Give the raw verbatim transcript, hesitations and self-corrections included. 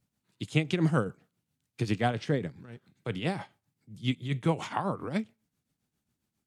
You can't get him hurt because you got to trade him. Right. But yeah, you, you go hard, right?